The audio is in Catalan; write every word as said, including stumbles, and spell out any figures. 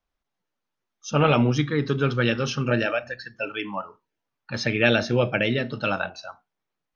Sona la música i tots els balladors són rellevats excepte el rei moro, que seguirà la seua parella tota la dansa.